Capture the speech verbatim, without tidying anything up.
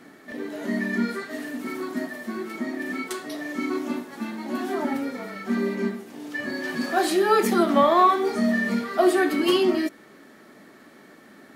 Bonjour tout le monde. Aujourd'hui, nous